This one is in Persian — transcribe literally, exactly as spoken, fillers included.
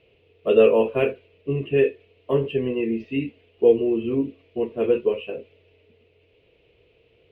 و در آخر اینکه آنچه می‌نویسید با موضوع مرتبط باشد.